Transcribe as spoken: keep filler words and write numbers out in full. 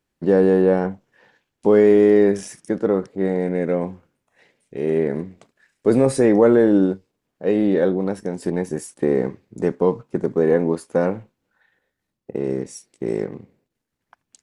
Ya, ya, ya. Pues, ¿qué otro género? Em, pues no sé, igual el, hay algunas canciones este, de pop que te podrían gustar. Este,